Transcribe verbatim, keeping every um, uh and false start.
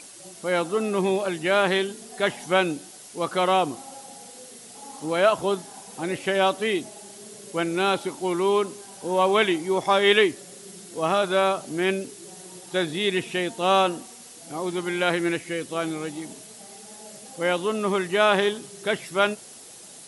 فيظنه الجاهل كشفا وكرامة، ويأخذ عن الشياطين، والناس يقولون هو ولي يوحى إليه، وهذا من تزيين الشيطان. أعوذ بالله من الشيطان الرجيم. فيظنه الجاهل كشفا